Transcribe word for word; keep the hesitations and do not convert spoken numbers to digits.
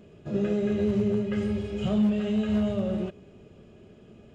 हमें और